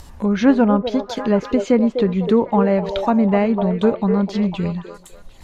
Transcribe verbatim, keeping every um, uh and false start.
Aux Jeux olympiques, la spécialiste du dos enlève trois médailles dont deux en individuel.